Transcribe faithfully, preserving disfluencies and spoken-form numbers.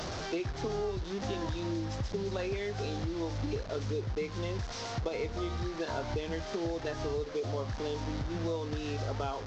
thick tool, you can use two layers and you will get a good thickness. But if you're using a thinner tool that's a little bit more flimsy, you will need about